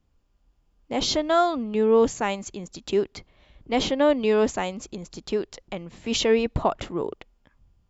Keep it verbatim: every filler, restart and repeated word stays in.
National Neuroscience Institute, National Neuroscience Institute and Fishery Port Road